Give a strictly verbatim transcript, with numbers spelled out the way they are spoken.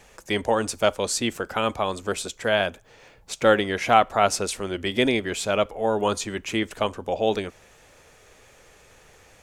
The importance of F O C for compounds versus trad. Starting your shot process from the beginning of your setup or once you've achieved comfortable holding.